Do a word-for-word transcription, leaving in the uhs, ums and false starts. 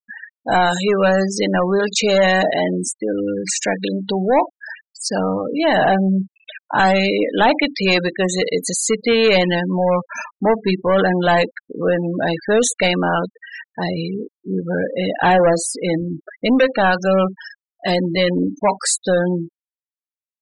Uh, he was in a wheelchair and still struggling to walk. So yeah, um, I like it here because it's a city and uh, more more people. And like when I first came out, I we were I was in in Invercargill and then Foxton